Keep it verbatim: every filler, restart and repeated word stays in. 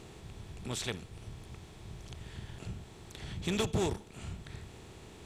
Muslim. Hindupur